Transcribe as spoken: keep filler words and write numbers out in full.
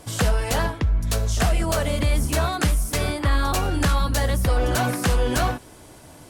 Show ya, show you what it is you're missing out. Now I'm better solo, solo.